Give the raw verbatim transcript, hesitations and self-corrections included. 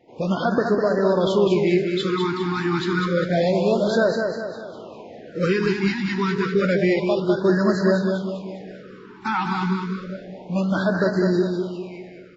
فمحبة الله ورسوله صلوات الله وسلامه عليه هو الأساس، وهي التي يجب أن تكون في قلب كل مسلم أعظم من محبة